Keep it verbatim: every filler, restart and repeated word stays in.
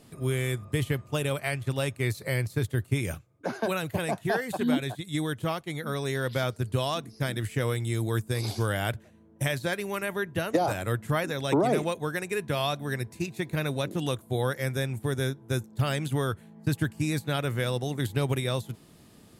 with Bishop Plato Angelakis and Sister Kia. What I'm kind of curious about is you were talking earlier about the dog kind of showing you where things were at. Has anyone ever done yeah. that or tried that? Like, right. you know what, we're going to get a dog. We're going to teach it kind of what to look for. And then for the, the times where Sister Kia is not available, there's nobody else